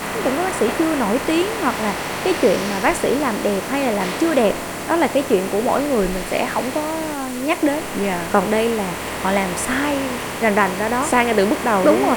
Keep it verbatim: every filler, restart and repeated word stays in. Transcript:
Những cái bác sĩ chưa nổi tiếng, hoặc là cái chuyện mà bác sĩ làm đẹp hay là làm chưa đẹp, đó là cái chuyện của mỗi người, mình sẽ không có nhắc đến. Yeah. Còn đây là họ làm sai rành rành ra đó, sai ngay từ bước đầu. Đúng rồi.